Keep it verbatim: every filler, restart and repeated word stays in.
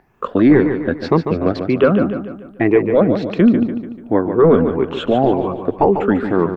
clear that something must be done, and at once too, or ruin would swallow up the poultry firm.